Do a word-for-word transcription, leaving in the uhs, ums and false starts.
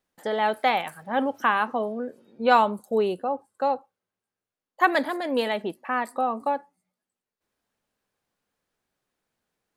จะแล้วแต่ค่ะ ถ้าลูกค้าเขายอมคุยก็ ก็ ถ้ามัน ถ้ามันมีอะไรผิดพลาดก็ ก็